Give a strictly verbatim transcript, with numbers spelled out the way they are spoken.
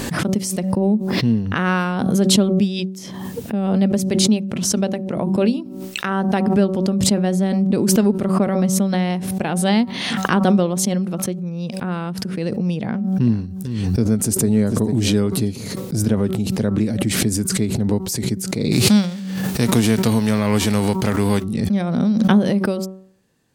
chvaty vzteku a začal být nebezpečný jak pro sebe, tak pro okolí. A tak byl potom převezen do Ústavu pro choromyslné v Praze a tam byl vlastně jenom dvacet dní a v tu chvíli umírá. Hmm. To ten se stejně jako užil těch zdravotních trablí, ať už fyzických nebo psychických. Hmm. Jakože toho měl naloženo opravdu hodně. Jo, no. A jako